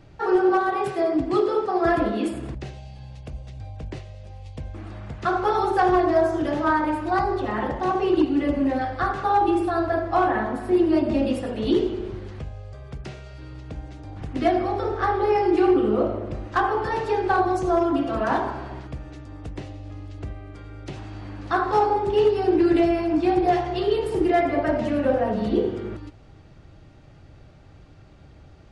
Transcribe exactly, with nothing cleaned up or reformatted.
Belum laris dan butuh penglaris? Apa usahanya sudah laris lancar tapi diguna-guna atau disantet orang sehingga jadi sepi? Dan untuk Anda yang jomblo, apakah cintamu selalu ditolak? Atau mungkin yang duda yang janda ingin segera dapat jodoh lagi?